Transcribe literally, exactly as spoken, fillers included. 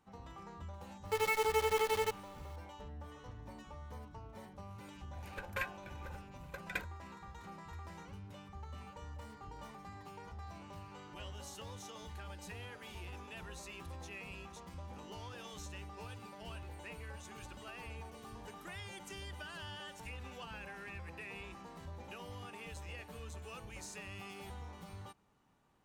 Well, the social commentary, it never seems to change. The loyals stay pointing, pointing fingers, who's to blame? The great divide's getting wider every day. No one hears the echoes of what we say.